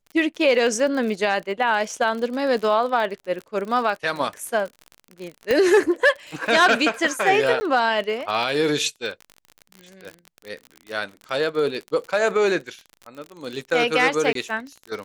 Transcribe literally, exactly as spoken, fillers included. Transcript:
Türkiye Erozyonla Mücadele, Ağaçlandırma ve Doğal Varlıkları Koruma Vakfı. Kısa bildin. Ya bitirseydin ya, bari. Hayır işte. İşte. Hmm. Yani Kaya böyle Kaya böyledir. Anladın mı? Literatürde e, böyle geçmek istiyorum.